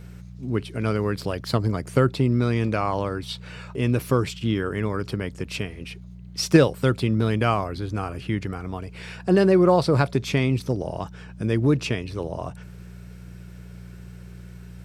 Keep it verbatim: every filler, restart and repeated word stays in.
which in other words, like something like thirteen million dollars in the first year in order to make the change. Still, thirteen million dollars is not a huge amount of money. And then they would also have to change the law, and they would change the law.